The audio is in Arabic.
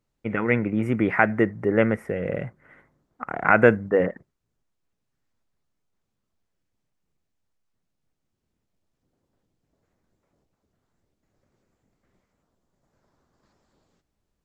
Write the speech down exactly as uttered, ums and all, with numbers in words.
في دوري انجليزي بيحدد ليميتس، عدد.